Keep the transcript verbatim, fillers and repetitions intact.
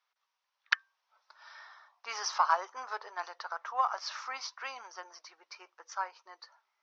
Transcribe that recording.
Dieses Verhalten wird in der Literatur als Free-Stream-Sensitivität bezeichnet.